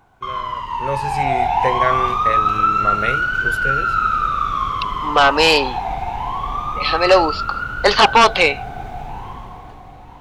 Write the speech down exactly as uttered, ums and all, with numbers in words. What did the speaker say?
La- no sé si tengan el mamey ustedes. Mamey. Déjame lo busco. El zapote.